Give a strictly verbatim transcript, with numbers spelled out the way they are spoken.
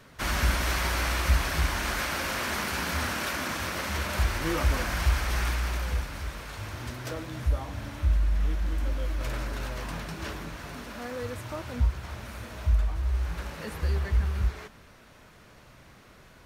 Mira, por ahí. The highway is open. Is the Uber coming?